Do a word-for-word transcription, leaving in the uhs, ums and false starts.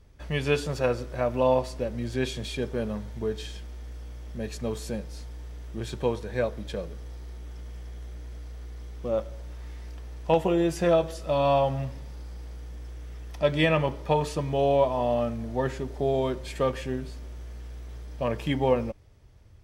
Musicians has, have lost that musicianship in them, which makes no sense. We're supposed to help each other. But hopefully this helps. Um, again, I'm going to post some more on worship chord structures on a keyboard and